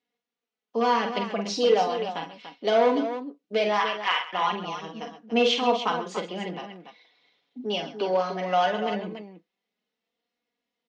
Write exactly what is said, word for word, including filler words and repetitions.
ว่าเป็นคนขี้ร้อนค่ะ แล้วเวลาอากาศร้อน อย่างเงี้ยค่ะ แบบไม่ชอบความรู้สึกที่มันแบบ เหนียวตัว มันร้อนแล้วมัน